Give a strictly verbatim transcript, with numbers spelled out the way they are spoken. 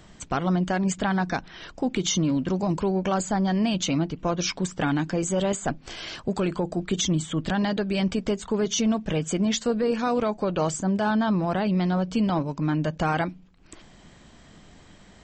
parlamentarnih stranaka. Kukić ni u drugom krugu glasanja neće imati podršku stranaka iz er es a. Ukoliko Kukić ni sutra ne dobije entitetsku većinu, predsjedništvo be i ha u roku od osam dana mora imenovati novog mandatara.